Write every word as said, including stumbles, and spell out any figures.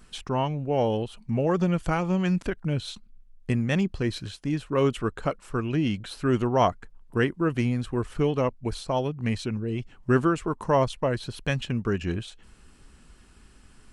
strong walls more than a fathom in thickness. In many places these roads were cut for leagues through the rock. Great ravines were filled up with solid masonry. Rivers were crossed by suspension bridges.